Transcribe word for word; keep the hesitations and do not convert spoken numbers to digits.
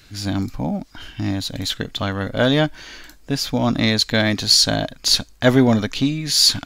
example, here's a script I wrote earlier. This one is going to set every one of the keys